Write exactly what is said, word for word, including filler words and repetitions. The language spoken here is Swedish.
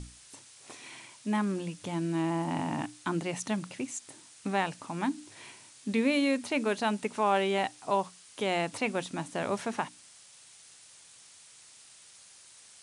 Nämligen eh, André Strömqvist. Välkommen. Du är ju trädgårdsantikvarie och eh, trädgårdsmästare och författare.